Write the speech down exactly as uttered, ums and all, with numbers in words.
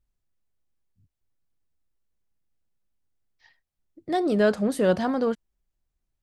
那你的同学他们都